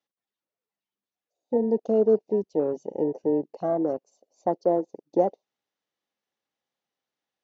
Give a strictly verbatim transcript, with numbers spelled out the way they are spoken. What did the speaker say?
Syndicated features include comics such as Get